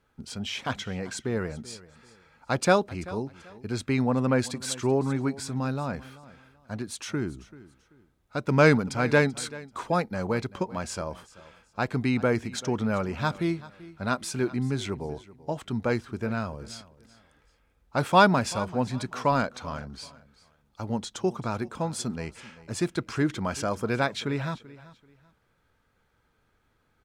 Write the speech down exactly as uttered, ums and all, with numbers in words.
and shattering experience. I tell people it has been one of the most extraordinary weeks of my life, and it's true. At the moment, I don't quite know where to put myself. I can be both extraordinarily happy and absolutely miserable, often both within hours. I find myself wanting to cry at times. I want to talk about it constantly, as if to prove to myself that it actually happened.